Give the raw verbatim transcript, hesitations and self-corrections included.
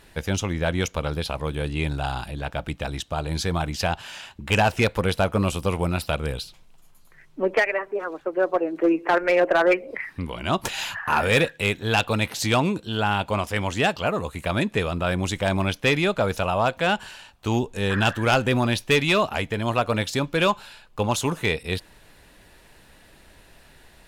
Asociación Solidarios para el Desarrollo allí en la, en la capital hispalense. Marisa, gracias por estar con nosotros. Buenas tardes. Muchas gracias a vosotros por entrevistarme otra vez. Bueno, a ver, eh, la conexión la conocemos ya, claro, lógicamente. Banda de música de Monesterio, Cabeza la Vaca, tú, eh, natural de Monesterio, ahí tenemos la conexión, pero ¿cómo surge esto?